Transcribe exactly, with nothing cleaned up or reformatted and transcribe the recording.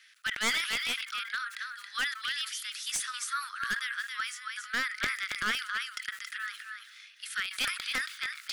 But whether he did or not, the world believes that he somehow or other poisoned the man and that I lived at the crime. If I didn't help him,